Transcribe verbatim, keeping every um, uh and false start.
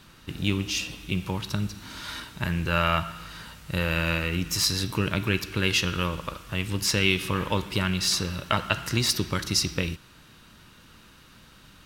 huge, important, and uh, uh, it is a, gr a great pleasure, uh, I would say, for all pianists uh, at, at least to participate.